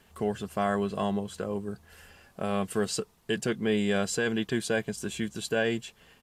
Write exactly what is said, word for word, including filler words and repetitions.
course of fire was almost over. Uh, for a, it took me uh, seventy-two seconds to shoot the stage,